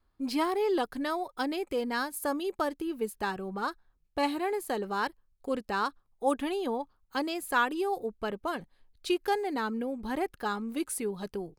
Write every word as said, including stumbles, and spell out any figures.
જ્યારે લખનઉ અને તેના સમીપર્તી વિસ્તારોમાં પહેરણ સલવાર, કુર્તા, ઓઢણીઓ અને સાડીઓ ઉપર પણ ચિકન નામનું ભરતકામ વિકસ્યું હતું.